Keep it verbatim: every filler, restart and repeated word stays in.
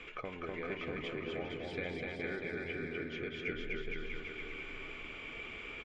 Congregation of long-standing heritage.